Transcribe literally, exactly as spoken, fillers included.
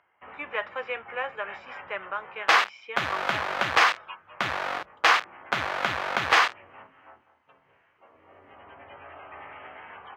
occupe la troisième place dans le système bancaire haïtien en termes de...